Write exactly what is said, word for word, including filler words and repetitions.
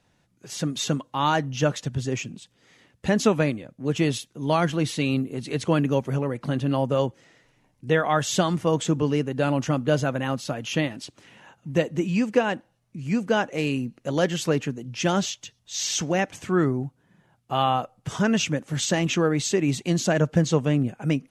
some some odd juxtapositions. Pennsylvania, which is largely seen, it's, it's going to go for Hillary Clinton, although there are some folks who believe that Donald Trump does have an outside chance. That, that you've got you've got a, a legislature that just swept through uh, punishment for sanctuary cities inside of Pennsylvania. I mean,